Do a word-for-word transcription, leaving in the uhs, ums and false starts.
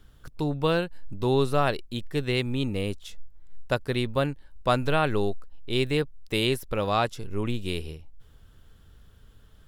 अक्तूबर दो ज्हार इक दे म्हीने च तकरीबन पंदरां लोक एह्‌दे तेज प्रवाह् च रुढ़ी गे हे।